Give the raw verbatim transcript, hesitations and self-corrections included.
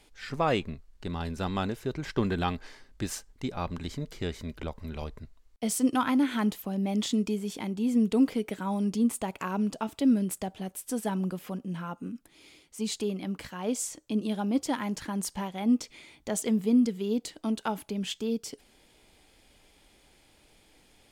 schweigen gemeinsam eine Viertelstunde lang, bis die abendlichen Kirchenglocken läuten. Es sind nur eine Handvoll Menschen, die sich an diesem dunkelgrauen Dienstagabend auf dem Münsterplatz zusammengefunden haben. Sie stehen im Kreis, in ihrer Mitte ein Transparent, das im Winde weht und auf dem steht: